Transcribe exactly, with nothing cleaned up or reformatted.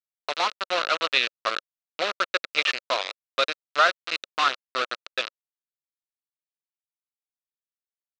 Along the more elevated part, more precipitation falls, but it gradually declines further within.